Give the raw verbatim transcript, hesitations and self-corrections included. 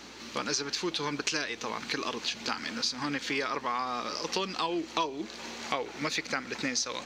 طبعا اذا بتفوتوا هون بتلاقي طبعا كل ارض شو بتعمل، بس هون فيها أربعة قطن او او او ما فيك تعمل اثنين سوا.